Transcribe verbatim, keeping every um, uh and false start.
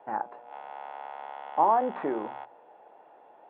hat onto